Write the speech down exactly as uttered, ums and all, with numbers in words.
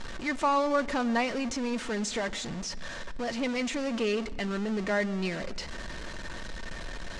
Your follower come nightly to me for instructions. Let him enter the gate and remain in the garden near it.